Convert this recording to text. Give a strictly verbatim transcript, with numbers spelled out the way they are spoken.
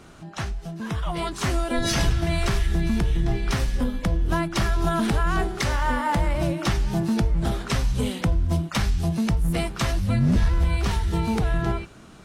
I want you to love me like I'm a hot guy. Uh, yeah.